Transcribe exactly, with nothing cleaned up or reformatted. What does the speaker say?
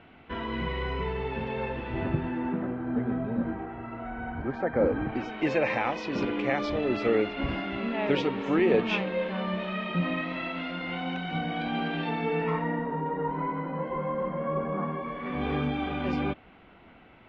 Looks like a, is, is it a house? Is it a castle? Is there a, no, there's a bridge.